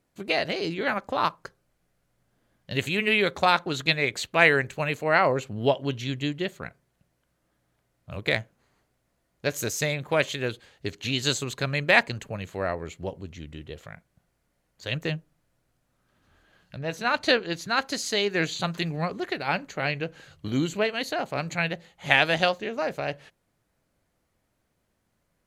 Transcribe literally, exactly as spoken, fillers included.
forget, hey, you're on a clock. And if you knew your clock was going to expire in twenty-four hours, what would you do different? Okay. That's the same question as if Jesus was coming back in twenty-four hours, what would you do different? Same thing. And that's not to it's not to say there's something wrong. Look at I'm trying to lose weight myself. I'm trying to have a healthier life. I